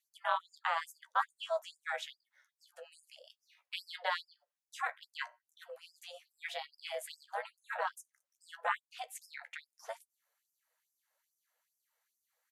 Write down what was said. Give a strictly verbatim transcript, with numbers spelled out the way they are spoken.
known as an unwieldy version of the movie. And uh, part of that unwieldy version is learning more about Brad Pitt's character, Cliff